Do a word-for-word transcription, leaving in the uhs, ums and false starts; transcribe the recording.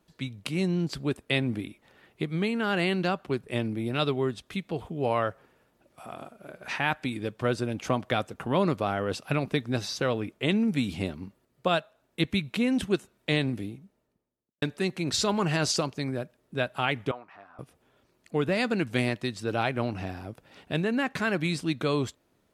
begins with envy. It may not end up with envy. In other words, people who are uh, happy that President Trump got the coronavirus, I don't think necessarily envy him, but it begins with envy and thinking someone has something that, that I don't have, or they have an advantage that I don't have, and then that kind of easily goes